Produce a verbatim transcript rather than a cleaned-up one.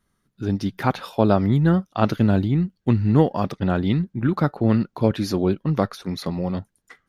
sind die Katecholamine, Adrenalin und Noradrenalin, Glucagon, Cortisol und Wachstumshormone.